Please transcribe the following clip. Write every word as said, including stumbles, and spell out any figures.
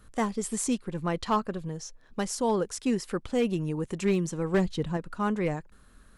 That is the secret of my talkativeness, my sole excuse for plaguing you with the dreams of a wretched hypochondriac.